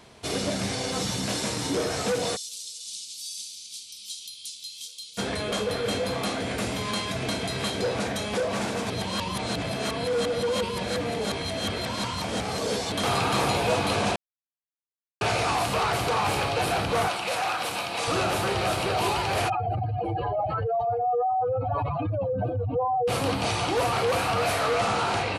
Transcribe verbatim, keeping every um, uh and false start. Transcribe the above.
Why will it rise?